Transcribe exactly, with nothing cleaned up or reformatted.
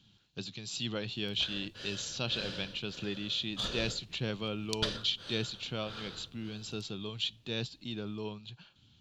As you can see right here, she is such an adventurous lady. She dares to travel alone, she dares to try out new experiences alone, she dares to eat alone,